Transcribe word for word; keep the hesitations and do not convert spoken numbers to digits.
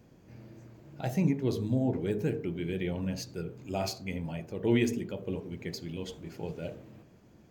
I think it was more weather, to be very honest. The last game, I thought, obviously, a couple of wickets we lost before that.